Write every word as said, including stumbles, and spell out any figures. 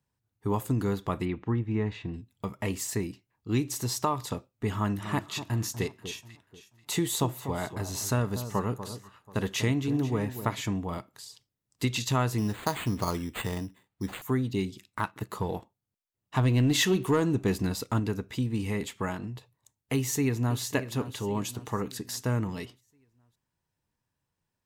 who often goes by the abbreviation of A C, leads the startup behind Hatch and Stitch, two software-as-a-service products that are changing the way fashion works, digitizing the fashion value chain with three D at the core. Having initially grown the business under the P V H brand, A C has now stepped up to launch the products externally.